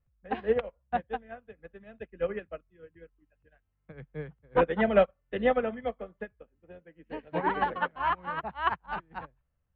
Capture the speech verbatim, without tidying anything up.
Me, le digo, méteme antes, méteme antes que lo vi el partido de Liverpool Nacional. Pero teníamos, lo, teníamos los mismos conceptos, entonces no te quise. No te quise. Muy bien.